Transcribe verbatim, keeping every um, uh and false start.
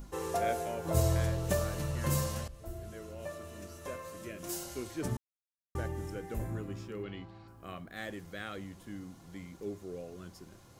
that also had body camera, and there were also some steps again. So it's just factors that don't really show any um, added value to the overall incident.